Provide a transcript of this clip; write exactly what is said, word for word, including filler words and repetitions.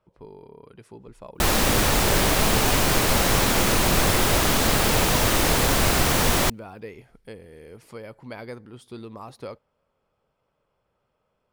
på det fodboldfaglige. Hver dag, øh, for jeg kunne mærke, at der blev stillet meget større